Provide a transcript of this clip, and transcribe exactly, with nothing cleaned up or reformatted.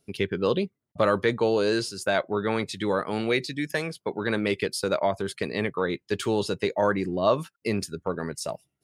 capability. But our big goal is, is that we're going to do our own way to do things, but we're going to make it so that authors can integrate the tools that they already love into the program itself.